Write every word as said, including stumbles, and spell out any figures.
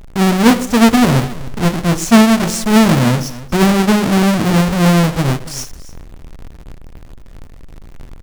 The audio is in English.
In the midst of it all, we can see the swans building in and out of our boats.